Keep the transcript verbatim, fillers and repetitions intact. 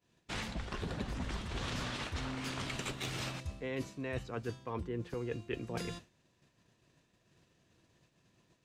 And next, I just bumped into him getting bitten by him.